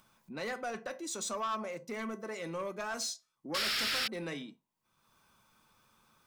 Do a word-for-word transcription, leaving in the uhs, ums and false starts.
nayaɓal tati so sawama e temedere e nogas wala capanɗe nayi